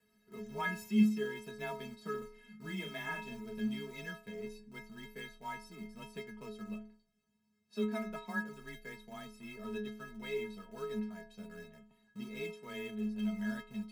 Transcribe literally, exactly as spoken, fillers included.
Y C series has now been sort of reimagined with a new interface with Reface Y C. So let's take a closer look. So kind of the heart of the Reface Y C are the different waves or organ types that are in it. The H wave is an American